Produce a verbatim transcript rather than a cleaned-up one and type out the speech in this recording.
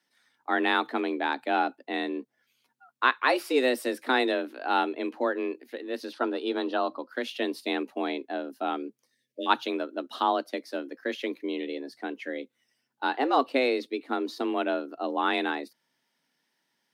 are now coming back up. And I, I see this as kind of um, important. This is from the evangelical Christian standpoint of um, watching the, the politics of the Christian community in this country. Uh, M L K has become somewhat of a lionized